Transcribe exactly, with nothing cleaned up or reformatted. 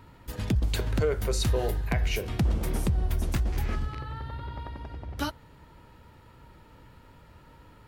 to purposeful action.